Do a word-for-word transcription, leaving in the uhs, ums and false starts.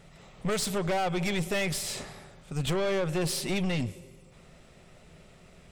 Merciful God, we give you thanks for the joy of this evening.